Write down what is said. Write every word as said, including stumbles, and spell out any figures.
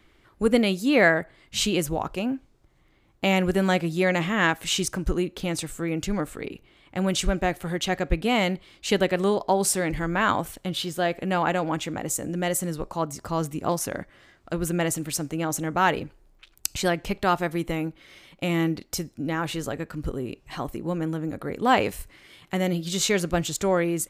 Within a year, she is walking. And within like a year and a half, she's completely cancer-free and tumor-free. And when she went back for her checkup again, she had like a little ulcer in her mouth. And she's like, no, I don't want your medicine. The medicine is what caused, caused the ulcer. It was a medicine for something else in her body. She like kicked off everything. And to now she's like a completely healthy woman living a great life. And then he just shares a bunch of stories.